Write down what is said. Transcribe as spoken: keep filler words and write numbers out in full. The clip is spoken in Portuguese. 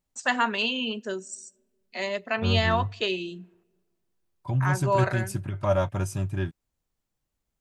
as ferramentas, é, para mim é Aham. ok. Como você Agora, pretende se preparar para essa entrevista?